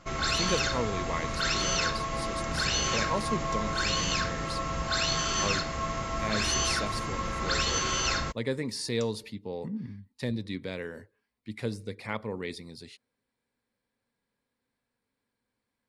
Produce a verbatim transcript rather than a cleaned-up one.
I think that's probably why it's so specific. But I also don't think engineers are as successful in the field. Like, I think salespeople mm. tend to do better because the capital raising is a